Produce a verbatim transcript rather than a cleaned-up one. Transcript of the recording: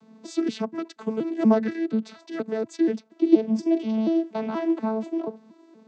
Also ich habe mit Kollegen immer geredet, die hat mir erzählt, die geben es mir beim Einkaufen.